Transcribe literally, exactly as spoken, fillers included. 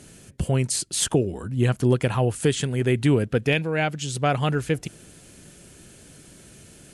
points scored. You have to look at how efficiently they do it. But Denver averages about one hundred fifty